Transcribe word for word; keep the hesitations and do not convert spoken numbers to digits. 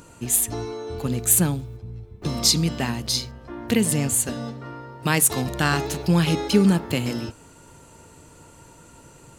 Conexão, intimidade, presença, mais contato com arrepio na pele.